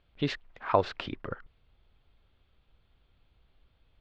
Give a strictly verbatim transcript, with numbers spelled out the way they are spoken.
his housekeeper.